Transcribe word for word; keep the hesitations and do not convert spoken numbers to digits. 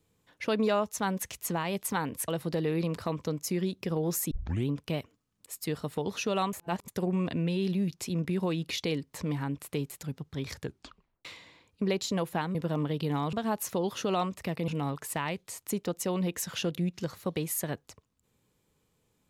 Schon im Jahr zweitausendzweiundzwanzig soll von den Löhnen im Kanton Zürich grosse Probleme geben. Das Zürcher Volksschulamt hat darum mehr Leute im Büro eingestellt. Wir haben dort darüber berichtet. Im letzten November über dem Regionalrat hat das Volksschulamt gegen das Journal gesagt, die Situation hat sich schon deutlich verbessert.